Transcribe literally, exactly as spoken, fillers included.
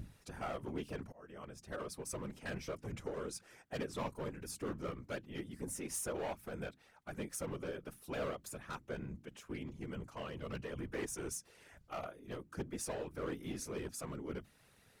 to have a weekend party on his terrace. Well, someone can shut their doors and it's not going to disturb them. But you, you can see so often that I think some of the, the flare-ups that happen between humankind on a daily basis, uh, you know, could be solved very easily if someone would have